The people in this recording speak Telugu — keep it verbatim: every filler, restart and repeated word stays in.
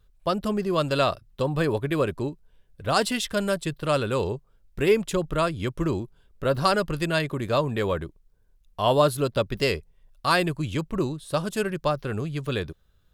పంతొమ్మిది వందల తొంభై ఒకటి వరకు, రాజేష్ ఖన్నా చిత్రాలలో ప్రేమ్ చోప్రా ఎప్పుడూ ప్రధాన ప్రతినాయకుడిగా ఉండేవాడు, ఆవాజ్లో తప్పితే ఆయనకు ఎప్పుడూ సహచరుడి పాత్రను ఇవ్వలేదు.